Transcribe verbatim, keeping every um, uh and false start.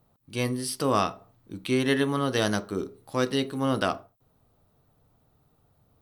現実とは受け入れるものではなく超えていくものだ。